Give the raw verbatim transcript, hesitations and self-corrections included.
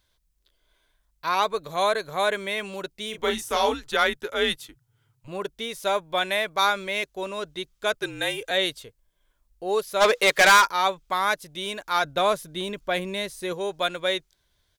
आब घर घरमे मूर्ति बैसाओल जाइत अछि, मूर्तिसभ बनयबामे कोनो दिक्कत नहि अछि, ओसभ एकरा आब पाँच दिन आ दस दिन पहिने सेहो बनबैत